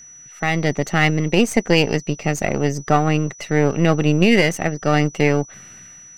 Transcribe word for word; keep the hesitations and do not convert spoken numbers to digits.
friend at the time, and basically it was because I was going through, nobody knew this, I was going through